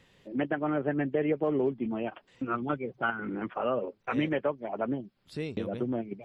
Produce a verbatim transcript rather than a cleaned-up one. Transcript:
metan con el cementerio por lo último ya. Normal que están enfadados. A mí me toca también. Sí, okay.